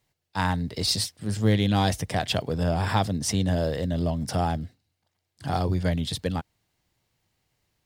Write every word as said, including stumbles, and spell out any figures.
and it's just it was really nice to catch up with her. I haven't seen her in a long time. Uh, we've only just been like